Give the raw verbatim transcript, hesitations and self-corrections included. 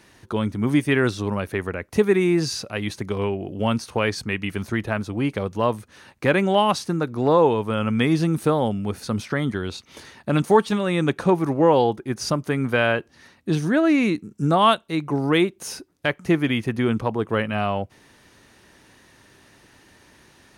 Going to movie theaters was one of my favorite activities. I used to go once, twice, maybe even three times a week. I would love getting lost in the glow of an amazing film with some strangers. And unfortunately, in the COVID world, it's something that is really not a great activity to do in public right now.